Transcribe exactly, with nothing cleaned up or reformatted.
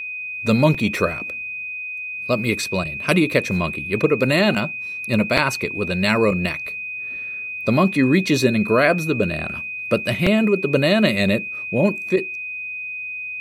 The monkey trap. Let me explain. How do you catch a monkey? You put a banana in a basket with a narrow neck. The monkey reaches in and grabs the banana, but the hand with the banana in it won't fit